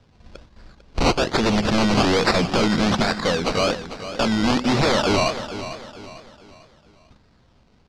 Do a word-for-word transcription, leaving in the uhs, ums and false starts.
Perspective in the community works, I don't use macros, right? Um, you, you hear it a lot.